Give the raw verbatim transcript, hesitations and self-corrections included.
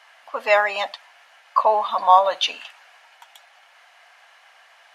Covariant cohomology.